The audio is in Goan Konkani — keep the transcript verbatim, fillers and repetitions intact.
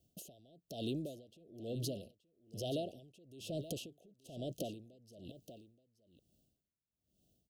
फामाद तालीमबाजाचें उलोवप जालें जाल्यार आमच्या देशांत तशे खूब फामाद तालीमबाज जाल्ले